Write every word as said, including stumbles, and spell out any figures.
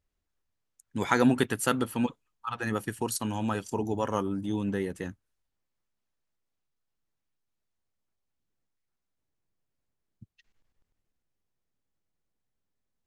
وحاجه ممكن تتسبب في موت، ان يبقى في فرصه ان هم يخرجوا بره الديون ديت يعني.